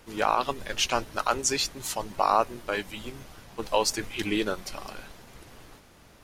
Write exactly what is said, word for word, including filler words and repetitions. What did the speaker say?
Jahren entstanden Ansichten von Baden bei Wien und aus dem Helenental.